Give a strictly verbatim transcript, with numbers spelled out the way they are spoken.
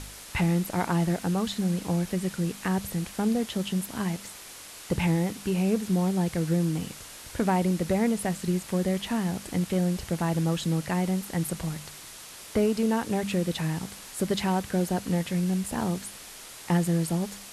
Parents are either emotionally or physically absent from their children's lives. The parent behaves more like a roommate, providing the bare necessities for their child and failing to provide emotional guidance and support. They do not nurture the child, so the child grows up nurturing themselves. As a result,